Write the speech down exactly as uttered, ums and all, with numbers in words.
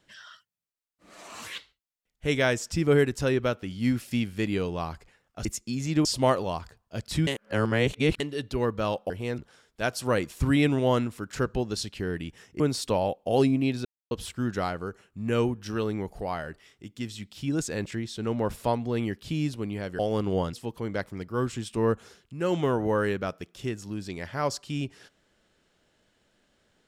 Hey guys, Tivo here to tell you about the Eufy Video Lock. It's easy to smart lock, a two and a doorbell or hand. That's right, three in one for triple the security. To install, all you need is a Phillips screwdriver, no drilling required. It gives you keyless entry, so no more fumbling your keys when you have your all-in-ones. Full coming back from the grocery store, no more worry about the kids losing a house key.